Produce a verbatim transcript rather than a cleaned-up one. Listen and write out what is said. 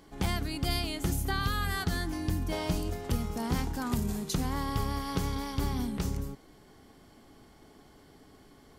Every day is the start of a new day. Get back on the track.